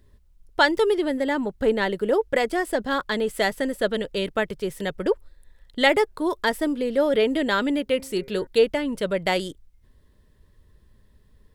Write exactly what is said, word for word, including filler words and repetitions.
పంతొమ్మిది వందల ముప్పై నాలుగులో ప్రజాసభ అనే శాసనసభను ఏర్పాటు చేసినప్పుడు, లడఖ్కు అసెంబ్లీలో రెండు నామినేటెడ్ సీట్లు కేటాయించబడ్డాయి.